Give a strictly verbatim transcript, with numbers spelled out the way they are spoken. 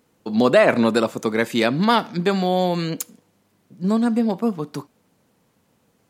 moderno della fotografia, ma abbiamo non abbiamo proprio toccato